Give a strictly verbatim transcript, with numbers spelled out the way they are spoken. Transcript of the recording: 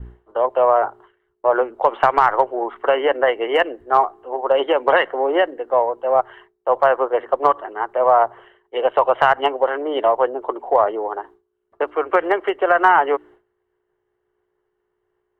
ดอกแต่ว่าพอความสามารถของผู้ผู้ใดเรียนได้ก็เรียนเนาะผู้ใดเรียนบ่ได้ก็บ่เรียนแต่ก็แต่ว่าต่อไปเพิ่นก็สิกำหนดอ่ะนะแต่ว่าเอกสารศาสตร์ยังก็บ่ทันมีดอกเพิ่นยังค้นคว้าอยู่นะแต่เพิ่นเพิ่นยังพิจารณาอยู่